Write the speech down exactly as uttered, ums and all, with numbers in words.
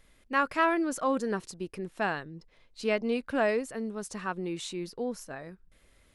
Now Karen was old enough to be confirmed. She had new clothes and was to have new shoes also.